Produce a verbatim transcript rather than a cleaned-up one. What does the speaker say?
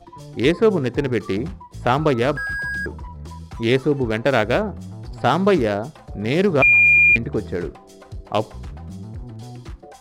ఏసోబు నెత్తిన పెట్టి సాంబయ్య ఏసోబు వెంటరాగా సాంబయ్య నేరుగా ఇంటికొచ్చాడు.